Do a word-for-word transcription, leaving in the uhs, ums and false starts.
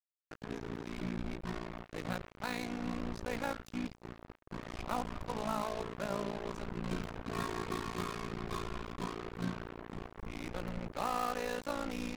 They have fangs, they have teeth, shout the loud bells at me. Even God is uneasy